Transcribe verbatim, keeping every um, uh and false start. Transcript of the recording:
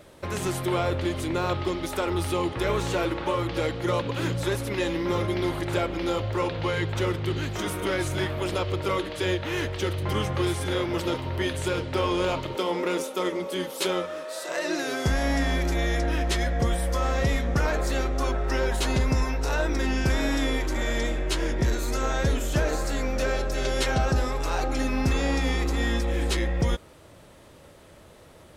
Засту отлиться на обгон без тормозов, девушка любовь до гроба. Звезды мне немного, ну хотя бы на пробу. К черту чувства, если их можно потрогать. Эй, к черту дружбу, если можно купить за доллар, а потом расторгнуть и все.